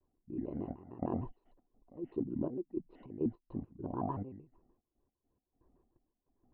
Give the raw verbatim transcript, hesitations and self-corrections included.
I could like it.